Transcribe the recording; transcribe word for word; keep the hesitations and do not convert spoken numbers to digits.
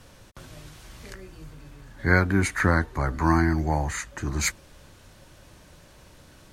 Add this track by Brian Walsh to the